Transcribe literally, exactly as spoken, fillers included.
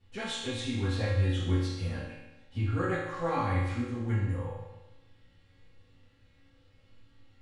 Just as he was at his wit's end, he heard a cry through the window.